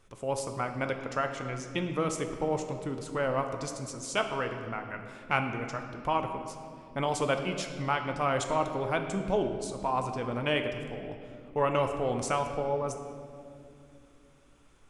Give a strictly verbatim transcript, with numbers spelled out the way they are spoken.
The force of magnetic attraction is inversely proportional to the square of the distances separating the magnet and the attracted particles, and also that each magnetized particle had two poles, a positive and a negative pole, or a north pole and a south pole as